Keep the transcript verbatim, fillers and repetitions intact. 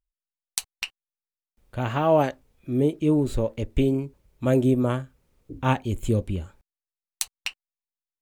Kahawa mi iuso e piny mangima a Ethiopia.